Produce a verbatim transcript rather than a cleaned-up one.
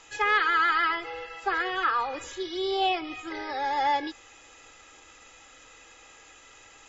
山造千子。